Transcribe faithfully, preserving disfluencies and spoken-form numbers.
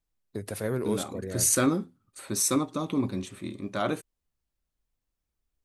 انت فاهم لا، الاوسكار في يعني. السنة في السنة بتاعته ما كانش فيه، انت عارف.